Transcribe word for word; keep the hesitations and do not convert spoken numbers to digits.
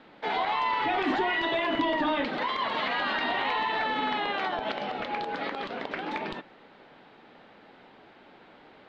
Kevin's joining the band full time.